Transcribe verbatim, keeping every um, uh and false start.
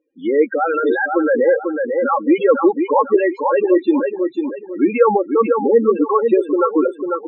ఏ కారణం లేకుండానే నా వీడియోకు కాపీరైట్ వచ్చింది వచ్చింది వీడియో మొత్తం నేను రికార్డ్ చేసుకున్నా కూడా